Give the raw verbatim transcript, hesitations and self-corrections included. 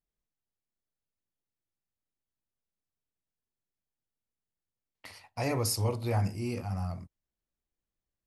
ايوه بس برضه يعني ايه انا